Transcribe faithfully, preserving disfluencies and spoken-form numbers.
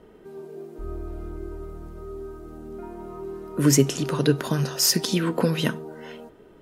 Vous êtes libre de prendre ce qui vous convient